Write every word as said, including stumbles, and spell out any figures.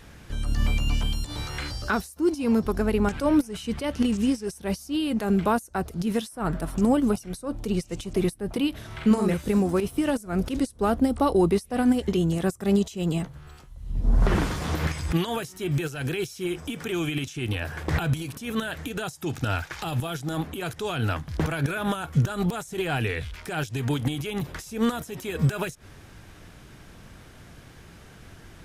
А в студии мы поговорим о том, защитят ли визы с Россией Донбасс от диверсантов. ноль восемьсот триста четыреста три, номер прямого эфира, звонки бесплатные по обе стороны линии разграничения. Новости без агрессии и преувеличения. Объективно и доступно. О важном и актуальном. Программа «Донбасс Реалии». Каждый будний день с семнадцати до восьми.